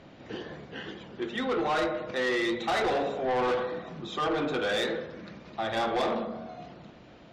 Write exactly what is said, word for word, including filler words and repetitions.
If you would like a title for the sermon today, I have one.